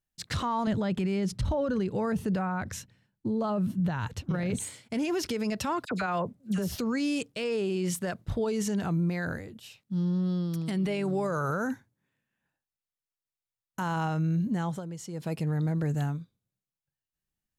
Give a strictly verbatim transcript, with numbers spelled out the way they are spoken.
calling it like it is, totally orthodox. Love that, right? Yes. And he was giving a talk about the three A's that poison a marriage. Mm. And they were, um, now let me see if I can remember them.